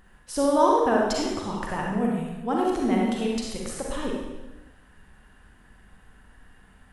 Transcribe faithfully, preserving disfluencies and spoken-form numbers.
So along about ten o'clock that morning, one of the men came to fix the pipe.